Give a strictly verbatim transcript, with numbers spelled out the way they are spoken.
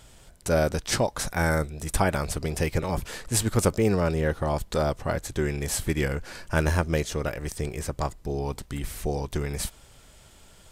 Uh, the chocks and the tie downs have been taken off. This is because I've been around the aircraft uh, prior to doing this video, and I have made sure that everything is above board before doing this